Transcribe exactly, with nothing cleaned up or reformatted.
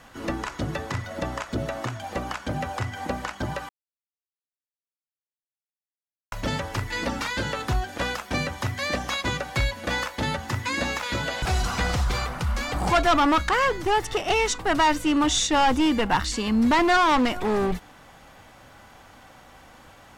خدا به ما قلب داد که عشق بورزیم و شادی ببخشیم به نام او.